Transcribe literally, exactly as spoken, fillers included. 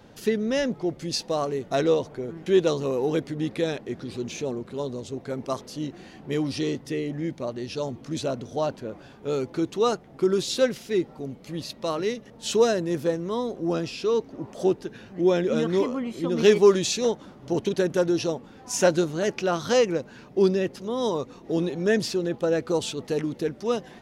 Fait même qu'on puisse parler, alors que tu es dans, au Républicain, et que je ne suis en l'occurrence dans aucun parti, mais où j'ai été élu par des gens plus à droite euh, que toi, que le seul fait qu'on puisse parler soit un événement ou un choc ou, prote- ou un, une, un, révolution, une révolution pour tout un tas de gens. Ça devrait être la règle. Honnêtement, on est, même si on n'est pas d'accord sur tel ou tel point,